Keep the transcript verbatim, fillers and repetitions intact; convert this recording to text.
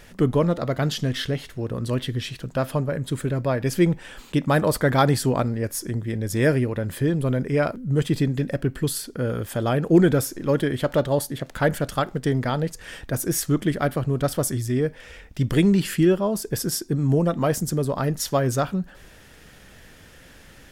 begonnen hat, aber ganz schnell schlecht wurde und solche Geschichten. Und davon war ihm zu viel dabei. Deswegen geht mein Oscar gar nicht so an jetzt irgendwie in eine Serie oder einen Film, sondern eher möchte ich den, den Apple Plus äh, verleihen, ohne dass, Leute, ich habe da draußen, ich habe keinen Vertrag mit denen, gar nichts. Das ist wirklich einfach nur das, was ich sehe. Die bringen nicht viel raus. Es ist im Monat meistens immer so ein, zwei Sachen.